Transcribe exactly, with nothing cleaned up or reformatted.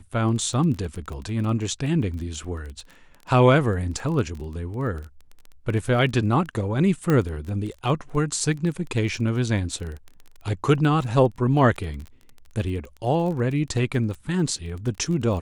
found some difficulty in understanding these words, however intelligible they were. But if I did not go any further than the outward signification of his answer, I could not help remarking that he had already taken the fancy of the two daughters.